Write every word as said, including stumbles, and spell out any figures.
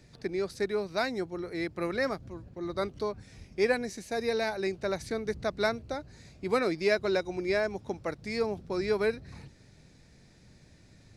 tenido serios daños, por, eh, problemas, por, por lo tanto era necesaria la, la instalación de esta planta y bueno, hoy día con la comunidad hemos compartido, hemos podido ver